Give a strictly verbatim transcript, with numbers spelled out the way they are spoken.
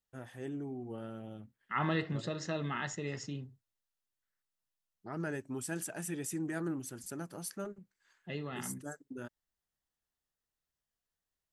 آه، حلو. آه، عملت آه، مسلسل مع آسر ياسين. عملت مسلسل؟ آسر ياسين بيعمل مسلسلات أصلا؟ ايوه يا عم. استنى.